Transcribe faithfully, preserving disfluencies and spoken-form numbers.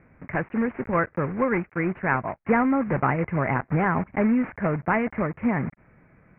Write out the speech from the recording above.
customer support for worry-free travel. Download the Viator app now and use code Viator ten.